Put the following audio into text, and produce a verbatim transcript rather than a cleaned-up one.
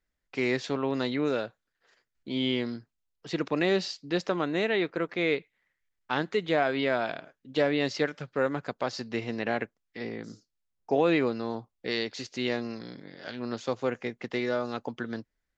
que es solo una ayuda. Y mm, si lo pones de esta manera, yo creo que antes ya había, ya habían ciertos programas capaces de generar eh, código, ¿no? Eh, existían eh, algunos software que, que te ayudaban a complementar.